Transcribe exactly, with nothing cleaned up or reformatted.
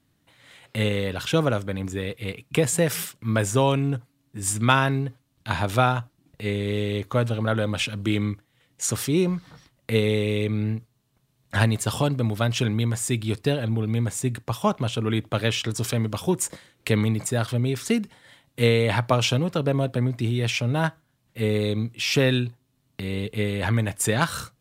לחשוב עליו, בין אם זה כסף, מזון, זמן, אהבה, כל הדברים האלו הם משאבים סופיים. הניצחון במובן של מי משיג יותר אל מול מי משיג פחות, מה שעלול להתפרש לצופה מבחוץ, כמי ניצח ומי הפסיד. הפרשנות הרבה מאוד פעמים תהיה שונה של המנצח,